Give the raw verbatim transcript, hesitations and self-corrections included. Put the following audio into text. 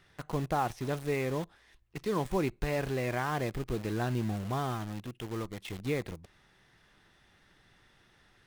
raccontarsi davvero e tirano fuori perle rare proprio dell'animo umano, di tutto quello che c'è dietro.